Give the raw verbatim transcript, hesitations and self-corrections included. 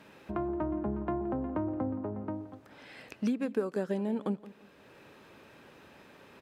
Liebe Bürgerinnen und